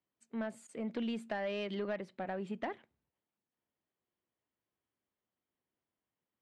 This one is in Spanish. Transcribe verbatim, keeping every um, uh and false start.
más en tu lista de lugares para visitar?